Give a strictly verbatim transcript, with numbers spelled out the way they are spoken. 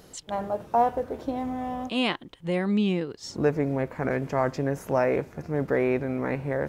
And look up at the camera. And their muse. Living my kind of androgynous life with my braid and my hair.